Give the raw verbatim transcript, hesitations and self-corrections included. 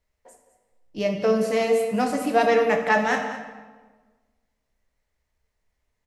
Y entonces, no sé si va a haber una cama.